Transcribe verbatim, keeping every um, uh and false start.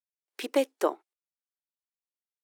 ピペット